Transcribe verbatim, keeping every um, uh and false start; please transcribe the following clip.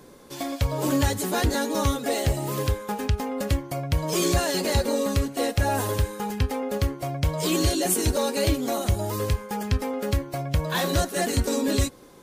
Unajifanya ng'ombe iyo ege kuteta ilile siko keingo. I'm not ready to milk.